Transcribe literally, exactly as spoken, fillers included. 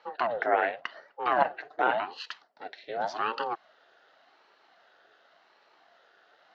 Android acknowledged that he was reading